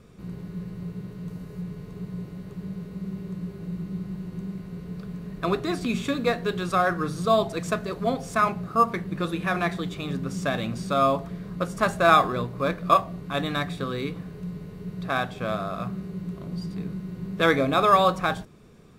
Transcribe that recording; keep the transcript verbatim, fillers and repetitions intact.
And with this, you should get the desired results, except it won't sound perfect because we haven't actually changed the settings. So let's test that out real quick. Oh, I didn't actually attach, uh, let's do, there we go. Now they're all attached.